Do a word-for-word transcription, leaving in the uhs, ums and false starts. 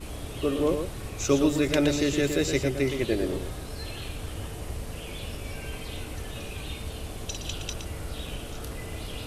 করব সবুজ যেখানে শেষ হয়েছে সেখান থেকে কেটে নেব।